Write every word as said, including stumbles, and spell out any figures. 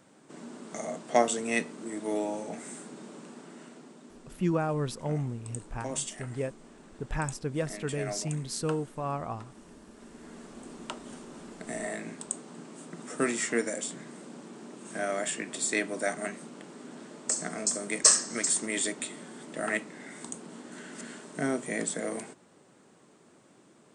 Uh, pausing it, we will... A few hours only had passed, and yet the past of yesterday seemed so far off. And I'm pretty sure that's... Oh, I should disable that one. Now I'm going to get mixed music. Darn it. Okay, so...